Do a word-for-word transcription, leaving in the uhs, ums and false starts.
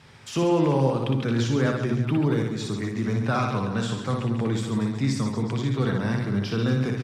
solo tutte le sue avventure, visto che è diventato non è soltanto un polistrumentista, un compositore, ma è anche un eccellente